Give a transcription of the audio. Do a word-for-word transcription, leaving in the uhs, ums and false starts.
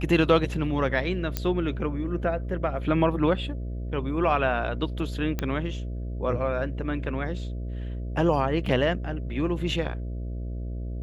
كتير لدرجه ان مراجعين نفسهم اللي كانوا بيقولوا تلات ارباع افلام مارفل وحشه كانوا بيقولوا على دكتور سترينج كان وحش، وعلى انت مان كان وحش، قالوا عليه كلام، قال بيقولوا فيه شعر.